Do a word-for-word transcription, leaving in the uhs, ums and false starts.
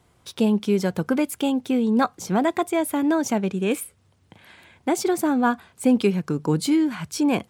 木研究所特別研究員の島田克也さんのおしゃべりです。名城さんはせんきゅうひゃくごじゅうはちねん